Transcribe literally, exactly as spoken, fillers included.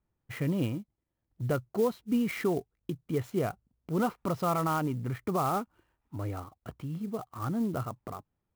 शने the Cosby show इत्यस्य पुनःप्रसारणानि दृष्ट्वा मया अतीव आनन्दः प्राप्तः।